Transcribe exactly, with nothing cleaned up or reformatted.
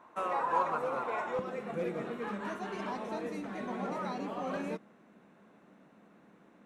बहुत मजेदार, very good.